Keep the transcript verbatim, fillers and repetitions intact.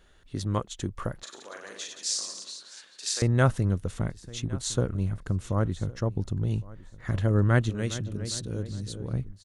He is much too practical by nature, to say nothing of the fact that she would certainly have confided her trouble to me, had her imagination been stirred in this way.